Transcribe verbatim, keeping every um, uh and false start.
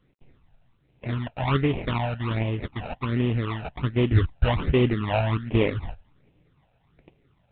And all they saw was the stony hills covered with placid and wild deer.